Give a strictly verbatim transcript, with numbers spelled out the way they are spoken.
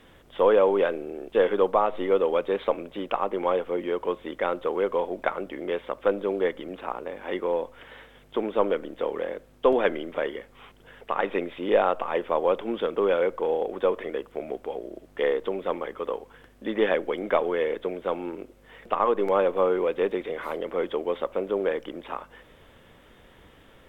所有人即係去到巴士嗰度，或者甚至打電話入去約個時間做一個好簡短嘅十分鐘嘅檢查呢，喺個中心入面做呢，都係免費嘅。大城市啊、大埠啊，通常都有一個澳洲聽力服務部嘅中心喺嗰度。呢啲係永久嘅中心，打個電話入去或者直情行入去做個十分鐘嘅檢查。